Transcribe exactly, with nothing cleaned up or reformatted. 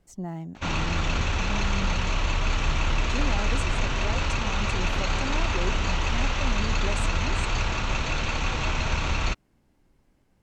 His name. Do you know, this is a great time to reflect on our week and count the many blessings